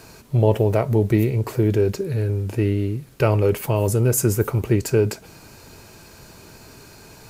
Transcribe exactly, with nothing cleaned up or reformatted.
model that will be included in the download files, and this is the completed